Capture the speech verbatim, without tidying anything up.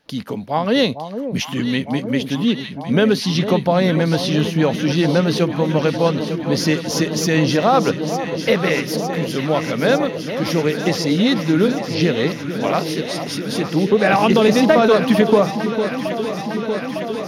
qui comprend rien. Mais je te, mais, mais, mais je te dis, même si j'y comprends rien, même si je suis hors sujet, même si on peut me répondre, mais c'est ingérable, eh bien, excuse-moi quand même, que j'aurais essayé de le gérer. Voilà, c'est tout. Mais alors, rentre dans les détails, toi, tu fais quoi?